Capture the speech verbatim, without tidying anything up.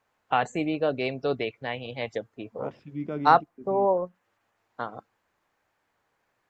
RCB का game तो देखना ही है जब भी हो। आरसीबी का गेम आप तो तो कभी। हाँ